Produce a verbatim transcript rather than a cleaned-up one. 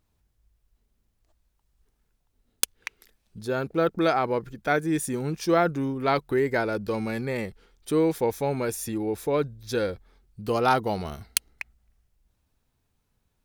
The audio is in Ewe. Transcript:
Dzeŋkple kple abɔƒitadi si ŋutsua ɖu la koe gale dɔme nɛ tso fɔfɔme si wòfɔ dze dɔ la gɔme.